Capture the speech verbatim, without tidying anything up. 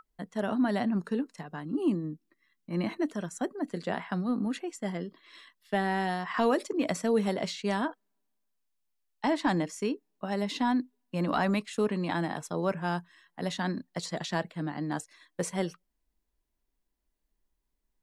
ترى هم لأنهم كلهم تعبانين، يعني إحنا ترى صدمة الجائحة مو مو شيء سهل. فحاولت إني أسوي هالأشياء علشان نفسي وعلشان يعني وآي ميك شور إني أنا أصورها علشان أشاركها مع الناس. بس هل